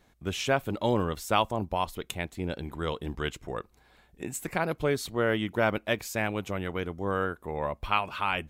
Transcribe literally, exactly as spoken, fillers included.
the chef and owner of South on Bostwick Cantina and Grill in Bridgeport. It's the kind of place where you grab an egg sandwich on your way to work or a piled high